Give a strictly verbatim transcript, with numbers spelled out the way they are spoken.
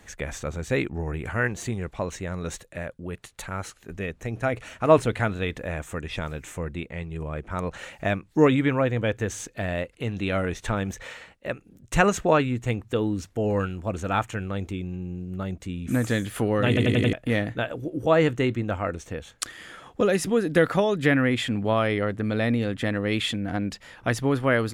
Next guest, as I say, Rory Ahern, Senior Policy Analyst uh, with Tasked, the think tank, and also a candidate uh, for the Seanad for the N U I panel. Um, Rory, you've been writing about this uh, in the Irish Times. Um, tell us why you think those born, what is it, after nineteen ninety? nineteen ninety-four, yeah. yeah. Now, why have they been the hardest hit? Well, I suppose they're called Generation Y, or the millennial generation, and I suppose why I was